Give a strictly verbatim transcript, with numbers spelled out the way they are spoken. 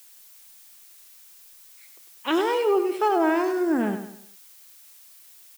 Ah, eu ouvi falar.